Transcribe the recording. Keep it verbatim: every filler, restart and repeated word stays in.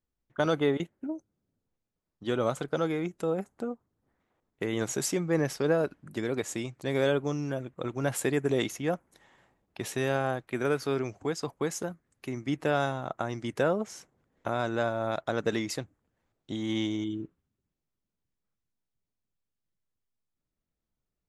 cercano que he visto, yo lo más cercano que he visto de esto, eh, y no sé si en Venezuela, yo creo que sí, tiene que haber algún, al- alguna serie televisiva que sea, que trate sobre un juez o jueza que invita a invitados a la, a la televisión. Y